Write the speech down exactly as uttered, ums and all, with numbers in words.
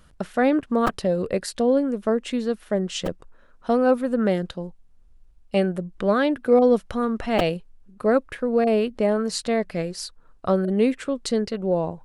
A framed motto extolling the virtues of friendship hung over the mantel, and the blind girl of Pompeii groped her way down the staircase on the neutral tinted wall.